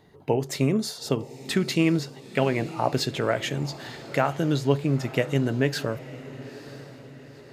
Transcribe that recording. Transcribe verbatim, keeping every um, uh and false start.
both teams, so two teams going in opposite directions. Gotham is looking to get in the mix for